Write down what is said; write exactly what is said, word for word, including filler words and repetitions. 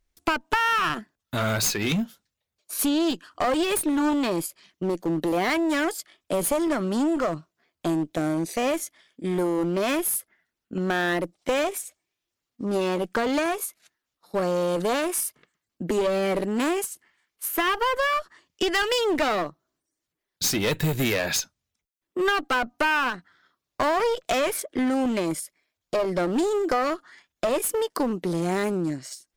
¡Papá! ¿Ah, sí? Sí, hoy es lunes. Mi cumpleaños es el domingo. Entonces, lunes, martes, miércoles, jueves, viernes, sábado y domingo. Siete días. No, papá. Hoy es lunes. El domingo es mi cumpleaños.